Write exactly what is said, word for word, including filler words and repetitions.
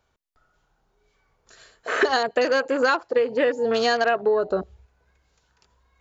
Ха, тогда ты завтра идешь за меня на работу.